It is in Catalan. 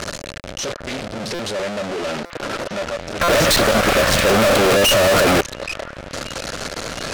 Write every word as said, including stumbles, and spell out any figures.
Soc fill d'un temps de venda ambulant, una captura d'accidents per una pobresa a la